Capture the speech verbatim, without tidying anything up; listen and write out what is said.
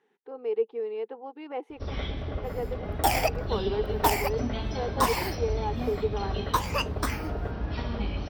तो मेरे क्यों नहीं है? तो वो भी वैसी एक्टिविटीज़ करना चाहते हैं जिससे फॉलोअर्स मिल जाए। तो ऐसा होता है आजकल के ज़माने में।